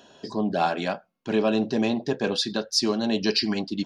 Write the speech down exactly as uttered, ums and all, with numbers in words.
secondaria, prevalentemente per ossidazione nei giacimenti di